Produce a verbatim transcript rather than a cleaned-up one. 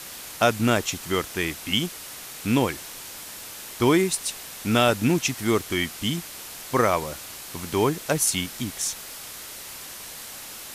одна четвертая π – ноль, то есть на одну четвертую π вправо вдоль оси х.